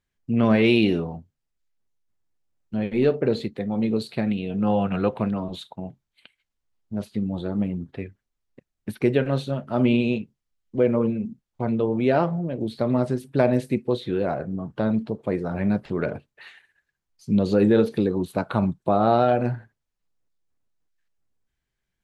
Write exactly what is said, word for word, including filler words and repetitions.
No he ido, no he ido, pero sí tengo amigos que han ido. No, no lo conozco, lastimosamente. Es que yo no sé, a mí, bueno, en- cuando viajo me gusta más es planes tipo ciudad, no tanto paisaje natural. No soy de los que le gusta acampar.